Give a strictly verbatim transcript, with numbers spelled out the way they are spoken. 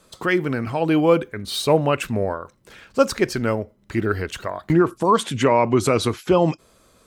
Craven in Hollywood, and so much more. Let's get to know Peter Hitchcock. Your first job was as a film